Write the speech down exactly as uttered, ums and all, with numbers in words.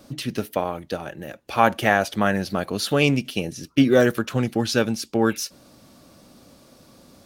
To the fog dot net podcast. My name is Michael Swain, the Kansas beat writer for twenty-four seven Sports.